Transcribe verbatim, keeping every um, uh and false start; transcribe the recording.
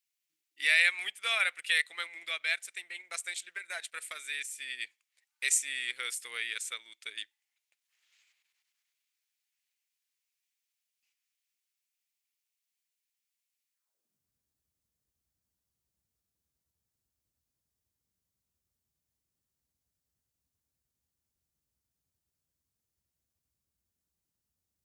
E aí é muito da hora, porque como é um mundo aberto, você tem bem bastante liberdade pra fazer esse, esse hustle aí, essa luta aí.